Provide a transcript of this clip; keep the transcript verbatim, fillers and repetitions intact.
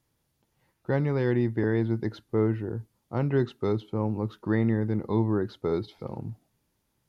Granularity varies with exposure: underexposed film looks grainier than overexposed film.